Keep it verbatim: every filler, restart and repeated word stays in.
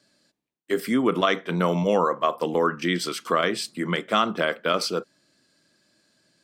If you would like to know more about the Lord Jesus Christ, you may contact us at